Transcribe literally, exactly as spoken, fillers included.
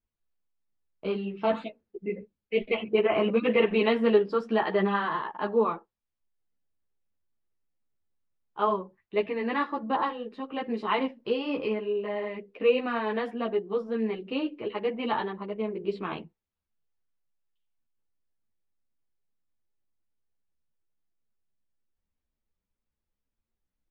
الفرخة بتفتح كده، البرجر بينزل الصوص، لا ده انا اجوع. اه لكن ان انا اخد بقى الشوكولات مش عارف ايه، الكريمة نازلة بتبظ من الكيك، الحاجات دي لا، انا الحاجات دي ما بتجيش معايا.